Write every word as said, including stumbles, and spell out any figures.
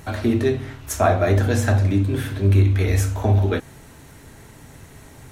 Rakete zwei weitere Satelliten für den G P S-Konkurrenten.